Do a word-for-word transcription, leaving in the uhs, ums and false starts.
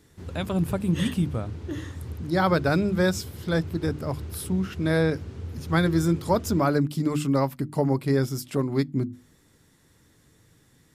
Einfach ein fucking Beekeeper. Ja, aber dann wäre es vielleicht wieder auch zu schnell. Ich meine, wir sind trotzdem alle im Kino schon darauf gekommen, okay, es ist John Wick mit